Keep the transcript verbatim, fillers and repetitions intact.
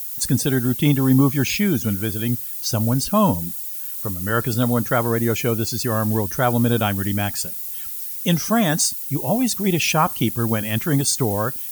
It's considered routine to remove your shoes when visiting someone's home. From America's number one travel radio show, this is your Arm World Travel Minute. I'm Rudy Maxon. In France, you always greet a shopkeeper when entering a store